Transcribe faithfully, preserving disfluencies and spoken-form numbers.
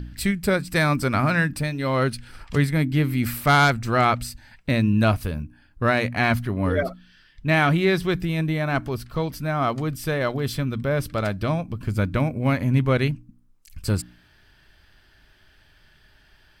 two touchdowns and one hundred ten yards, or he's going to give you five drops and nothing right afterwards. Yeah. Now, he is with the Indianapolis Colts now. I would say I wish him the best, but I don't, because I don't want anybody to